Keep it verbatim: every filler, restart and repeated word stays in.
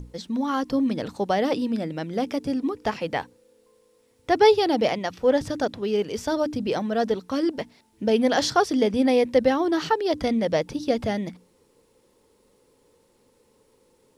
مجموعة من الخبراء من المملكة المتحدة. تبين بأن فرص تطوير الإصابة بأمراض القلب بين الأشخاص الذين يتبعون حمية نباتية